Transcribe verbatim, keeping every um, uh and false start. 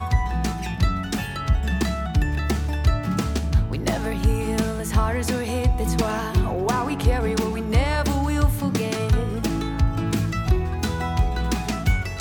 We never heal as hard as we're hit. That's why, why we carry what we never will forget.